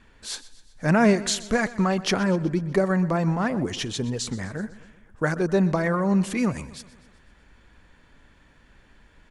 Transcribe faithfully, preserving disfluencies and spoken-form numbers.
and I expect my child to be governed by my wishes in this matter, rather than by her own feelings.